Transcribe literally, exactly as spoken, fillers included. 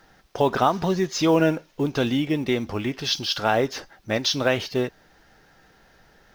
Programmpositionen unterliegen dem politischen Streit Menschenrechte